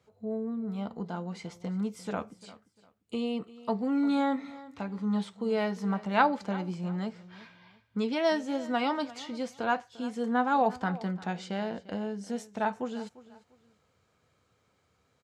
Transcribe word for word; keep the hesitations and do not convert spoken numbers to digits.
nie udało się z tym nic zrobić. I ogólnie, tak wnioskuję z materiałów telewizyjnych, niewiele ze znajomych trzydziestolatki zeznawało w tamtym czasie ze strachu, że